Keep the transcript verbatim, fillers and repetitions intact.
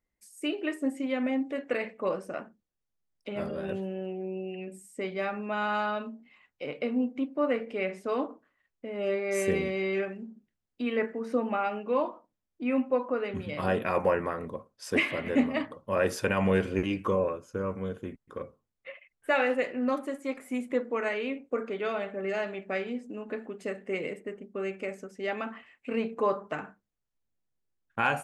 Simple, sencillamente tres cosas. A ver. Em, se llama, eh, es un tipo de queso Sí. eh, y le puso mango y un poco de Ay, miel. amo el mango. Soy fan del mango. Ay, suena muy rico. Suena muy rico. Sabes, Eh, no sé si existe por ahí, porque yo en realidad en mi país nunca escuché este, este tipo de queso. Se llama ricota. Ah,